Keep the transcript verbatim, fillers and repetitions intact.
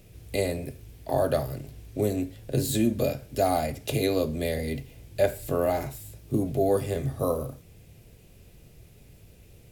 and Ardon. When Azubah died, Caleb married Ephrath, who bore him Hur.